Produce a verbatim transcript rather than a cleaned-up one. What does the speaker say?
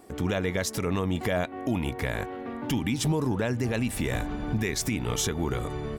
Cultural e gastronómica única. Turismo rural de Galicia. Destino seguro.